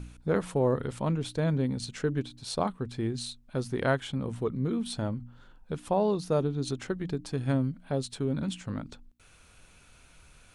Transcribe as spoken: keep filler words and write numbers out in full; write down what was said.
Therefore, if understanding is attributed to Socrates as the action of what moves him, it follows that it is attributed to him as to an instrument.